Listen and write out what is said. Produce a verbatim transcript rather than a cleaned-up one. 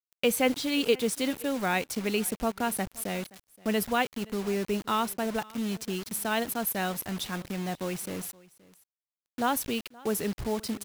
Essentially, it just didn't feel right to release a podcast episode when as white people we were being asked by the black community to silence ourselves and champion their voices. Last week was important